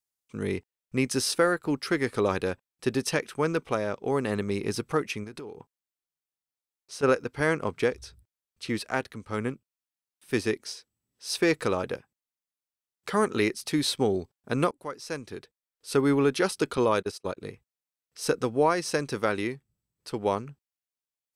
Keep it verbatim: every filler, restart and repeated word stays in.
needs a spherical trigger collider to detect when the player or an enemy is approaching the door. Select the parent object, choose Add Component, Physics, Sphere Collider. Currently it's too small and not quite centered, so we will adjust the collider slightly. Set the Y center value to one,